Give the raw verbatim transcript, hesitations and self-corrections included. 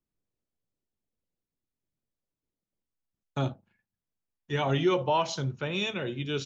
Huh. Yeah, are you a Boston fan or are you just